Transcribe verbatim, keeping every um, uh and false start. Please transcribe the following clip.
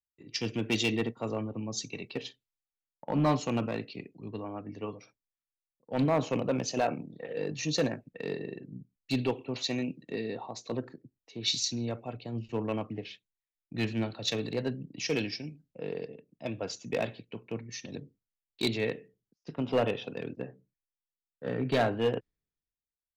çözme becerileri kazandırılması gerekir. Ondan sonra belki uygulanabilir olur. Ondan sonra da mesela e, düşünsene e, bir doktor senin e, hastalık teşhisini yaparken zorlanabilir. Gözünden kaçabilir. Ya da şöyle düşün, e, en basit bir erkek doktor düşünelim. Gece sıkıntılar yaşadı evde. E, geldi